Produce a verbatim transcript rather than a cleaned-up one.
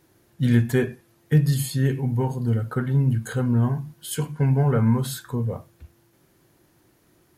Il était édifié au bord de la colline du Kremlin surplombant la Moskova.